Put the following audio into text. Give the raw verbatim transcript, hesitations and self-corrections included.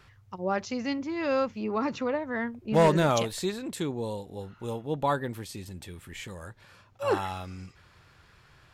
I'll watch season two if you watch whatever. You well, no, check. season two we'll we'll we'll we'll bargain for season two for sure. Um,